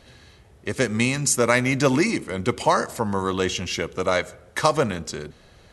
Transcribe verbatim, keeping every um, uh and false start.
if it means that I need to leave and depart from a relationship that I've covenanted,